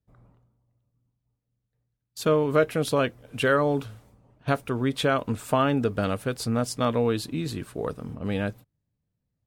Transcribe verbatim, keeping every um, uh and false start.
So veterans like Gerald have to reach out and find the benefits, and that's not always easy for them. I mean, I,